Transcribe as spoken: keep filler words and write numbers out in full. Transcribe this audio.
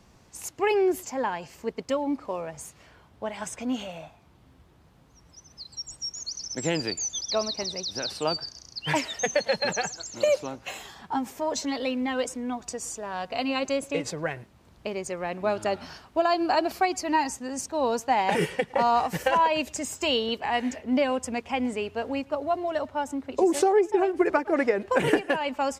springs to life with the dawn chorus. What else can you hear? Mackenzie. Go on, Mackenzie. Is that a slug? Not a slug? Unfortunately, no, it's not a slug. Any ideas, Steve? It's a wren. It is a wren. Well done. Well, I'm, I'm afraid to announce that the scores there are five to Steve and nil to Mackenzie, but we've got one more little passing creature. Oh, so, sorry, sorry. Put it back on again. Put your blindfolds.